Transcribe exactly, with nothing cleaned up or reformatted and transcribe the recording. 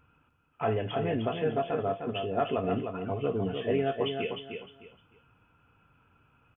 El llançament va ser retardat considerablement a causa d'una sèrie de qüestions.